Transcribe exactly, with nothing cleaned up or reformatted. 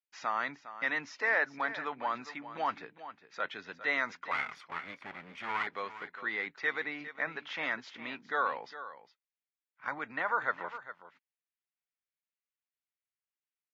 signed, and instead went to the ones he wanted, such as a dance class where he could enjoy both the creativity and the chance to meet girls. I would never have...